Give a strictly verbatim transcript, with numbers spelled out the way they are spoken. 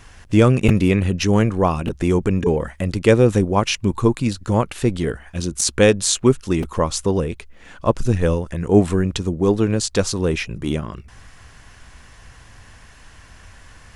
The young Indian had joined Rod at the open door, and together they watched Mukoki's gaunt figure as it sped swiftly across the lake, up the hill, and over into the wilderness desolation beyond.